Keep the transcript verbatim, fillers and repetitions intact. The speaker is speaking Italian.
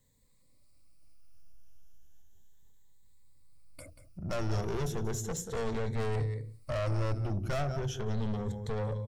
Allora, io so questa storia che al Duca piacevano molto